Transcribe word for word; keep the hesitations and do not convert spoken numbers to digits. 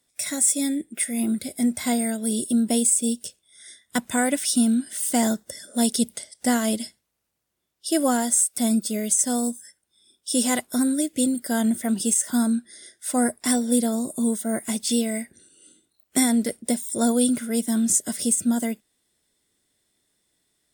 Cassian dreamed entirely in basic. A part of him felt like it died. He was ten years old. He had only been gone from his home for a little over a year, and the flowing rhythms of his mother